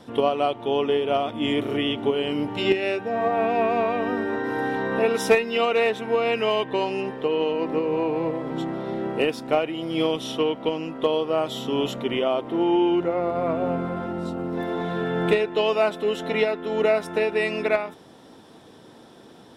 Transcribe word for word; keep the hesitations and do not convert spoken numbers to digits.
A la cólera y rico en piedad, el Señor es bueno con todos, es cariñoso con todas sus criaturas. Que todas tus criaturas te den gracia.